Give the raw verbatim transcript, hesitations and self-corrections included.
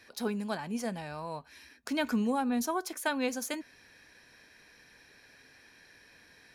져 있는 건 아니잖아요. 그냥 근무하면서 책상 위에서 샌